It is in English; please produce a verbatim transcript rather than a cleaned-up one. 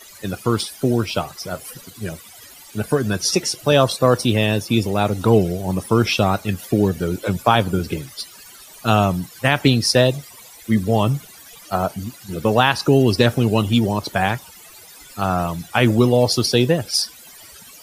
in the first four shots. You know, in the first, in the six playoff starts he has, he has allowed a goal on the first shot in four of those, in five of those games. Um, that being said, we won. Uh, you know, the last goal is definitely one he wants back. Um, I will also say this.